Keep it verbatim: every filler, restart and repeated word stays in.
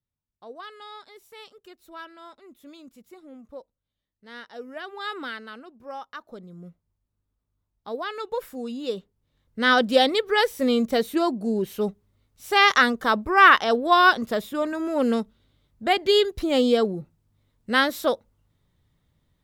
Ɔwɔ no nse nketewa no ntumi ntete ho mpo na awura mu ama n'ano borɔ akɔ ne mu. Ɔwɔ no bo fuu yie, na ɔde anibere senee ntasuo guu so sɛ anka borɔ a ɛwɔ ntasuo no mu no bɛdi mpeayi awu. Nanso,